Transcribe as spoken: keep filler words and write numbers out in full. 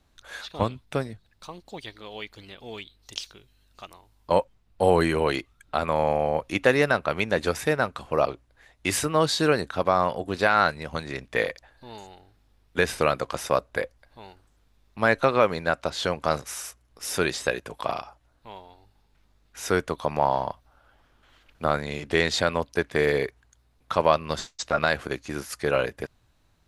しかも、本当に。観光客が多い国で多いって聞くかな。お、多い多い。あのーイタリアなんかみんな女性なんかほら、椅子の後ろにカバン置くじゃん、日本人って。うん。レストランとか座って。うん。前かがみになった瞬間す、すりしたりとか、うん。それとかまあ、何、電車乗ってて、カバンの下ナイフで傷つけられて